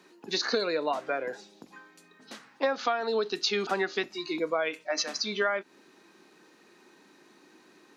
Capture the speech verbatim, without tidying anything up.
which is clearly a lot better. And finally, with the two hundred fifty gigabyte S S D drive,